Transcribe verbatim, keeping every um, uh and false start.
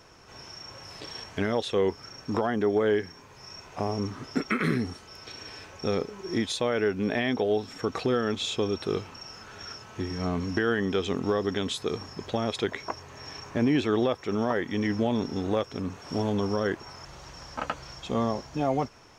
And I also grind away um, the, each side at an angle for clearance so that the, the um, bearing doesn't rub against the, the plastic. And these are left and right. You need one on the left and one on the right. So now what